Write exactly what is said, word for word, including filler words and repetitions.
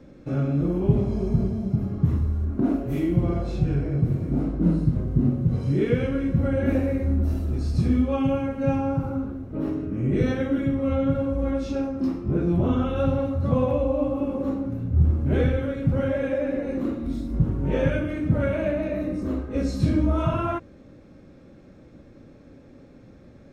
I know He watches every prayer is to our God, every word of worship with one accord. Every praise, every praise is to our